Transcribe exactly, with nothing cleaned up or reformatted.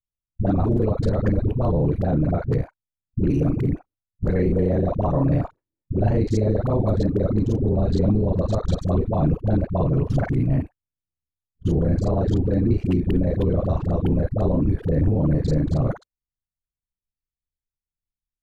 Nämä huvilaksi rakennettu talo oli täynnä väkeä, liiankin. Greivejä ja paroneja, läheisiä ja kaukaisempiakin sukulaisia muualta Saksasta oli painut tänne palvelusväkineen. Suureen salaisuuteen vihkiytyneet olivat ahtautuneet talon yhteen huoneeseen salaksi.